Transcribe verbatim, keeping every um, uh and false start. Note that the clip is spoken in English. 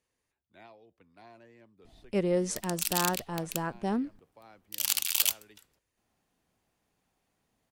It is as bad as that then?